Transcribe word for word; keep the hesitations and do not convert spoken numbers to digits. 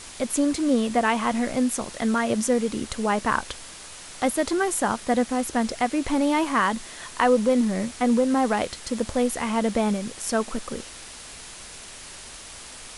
It seemed to me that I had her insult and my absurdity to wipe out. I said to myself that if I spent every penny I had, I would win her and win my right to the place I had abandoned so quickly.